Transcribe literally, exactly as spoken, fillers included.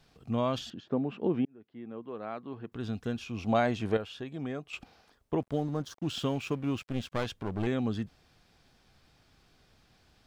Nós estamos ouvindo aqui na Eldorado representantes dos mais diversos segmentos propondo uma discussão sobre os principais problemas e